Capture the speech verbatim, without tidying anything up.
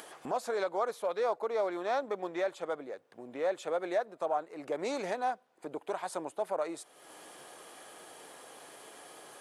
مصر إلى جوار السعودية وكوريا واليونان بمونديال شباب اليد. مونديال شباب اليد طبعا الجميل هنا في الدكتور حسن مصطفى رئيس